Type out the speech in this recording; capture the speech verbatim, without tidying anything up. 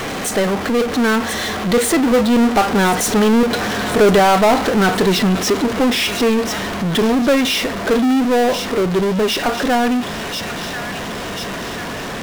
května v deset hodin patnáct minut prodávat na tržnici u pošty drůbež, krmivo pro drůbež a králík.